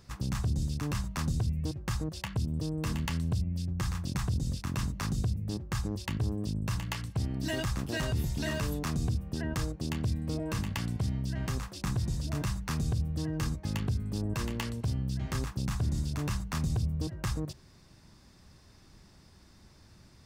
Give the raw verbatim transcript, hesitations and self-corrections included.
Live, live, live.